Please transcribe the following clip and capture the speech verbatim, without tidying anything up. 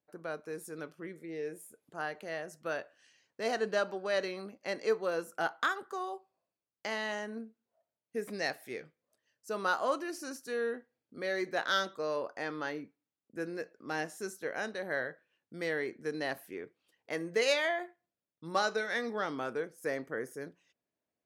about this in a previous podcast, but they had a double wedding, and it was an uncle and his nephew. So my older sister married the uncle, and my the my sister under her married the nephew. And their mother and grandmother, same person,